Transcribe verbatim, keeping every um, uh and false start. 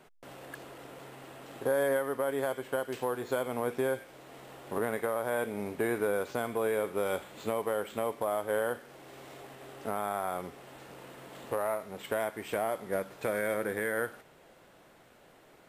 Hey everybody, Happy Scrappy forty-seven with you. We're going to go ahead and do the assembly of the Snow Bear snowplow here. Um, we're out in the Scrappy shop. We got the Toyota here.